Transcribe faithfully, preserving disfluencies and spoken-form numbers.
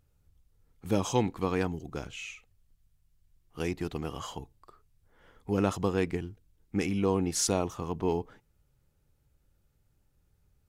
והחום כבר היה מורגש. ראיתי אותו מרחוק. הוא הלך ברגל, מעילו ניסה על חרבו,